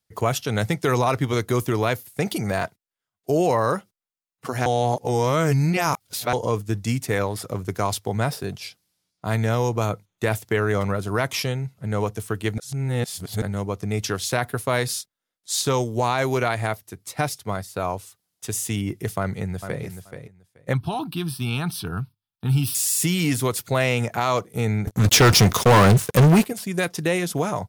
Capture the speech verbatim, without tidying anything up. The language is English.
question. I think there are a lot of people that go through life thinking that, or perhaps or not of the details of the gospel message. I know about death, burial, and resurrection. I know about the forgiveness. I know about the nature of sacrifice. So why would I have to test myself to see if I'm in the faith? In the faith. And Paul gives the answer, and he sees what's playing out in the church in Corinth, and we can see that today as well.